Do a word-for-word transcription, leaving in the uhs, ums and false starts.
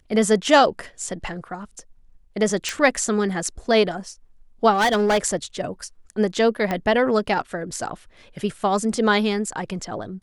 "It is a joke," said Pencroft. "It is a trick someone has played us. Well, I don't like such jokes, and the joker had better look out for himself. If he falls into my hands, I can tell him."